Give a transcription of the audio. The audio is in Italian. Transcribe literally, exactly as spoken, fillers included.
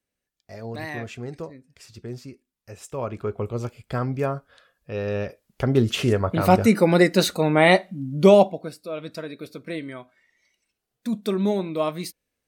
È un eh, riconoscimento sì. che, se ci pensi, è storico, è qualcosa che cambia, eh, cambia il cinema. Cambia. Infatti, come ho detto, secondo me, dopo questo, la vittoria di questo premio, tutto il mondo ha visto